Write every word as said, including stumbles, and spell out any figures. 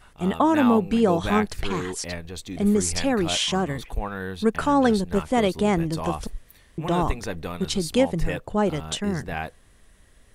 An um, automobile honked past, and, and Miss Terry shuddered, recalling the pathetic end of the dog, which had given her quite a turn.